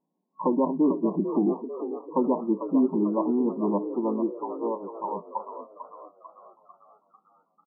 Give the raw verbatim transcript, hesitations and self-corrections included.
Regardez les ricours, regardez cuire les armures de leurs chevaliers sans peur et sans reproche.